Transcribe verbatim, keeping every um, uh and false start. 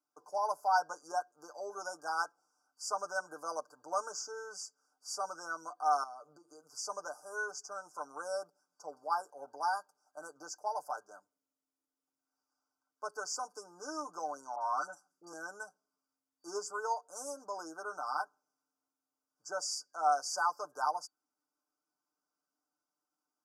qualified, but yet the older they got, some of them developed blemishes. Some of them, uh, some of the hairs turned from red to white or black, and it disqualified them. But there's something new going on in Israel, and believe it or not, just uh, south of Dallas.